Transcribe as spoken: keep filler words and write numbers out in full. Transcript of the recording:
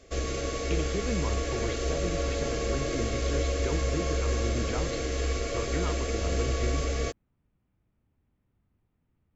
In a given month, over seventy percent of LinkedIn users don't visit other leading job sites. So if you're not looking on LinkedIn,